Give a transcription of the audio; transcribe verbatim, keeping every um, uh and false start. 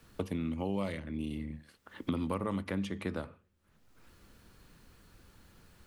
ان هو يعني من بره ما كانش كده.